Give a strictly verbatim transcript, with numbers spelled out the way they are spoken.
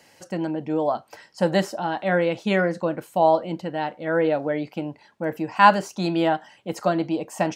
in the medulla. So this uh, area here is going to fall into that area where you can, where if you have ischemia, it's going to be eccentric.